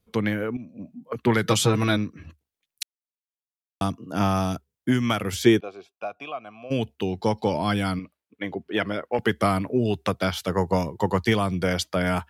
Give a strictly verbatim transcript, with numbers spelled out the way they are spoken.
niin tuli tuossa semmoinen ää, ymmärrys siitä, siis tämä tilanne muuttuu koko ajan niin kuin, ja me opitaan uutta tästä koko, koko tilanteesta ja